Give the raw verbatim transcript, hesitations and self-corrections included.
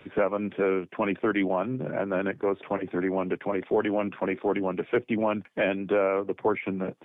seven to twenty thirty-one, and then it goes twenty thirty-one to twenty forty-one, twenty forty-one to fifty-one, and uh, the portion that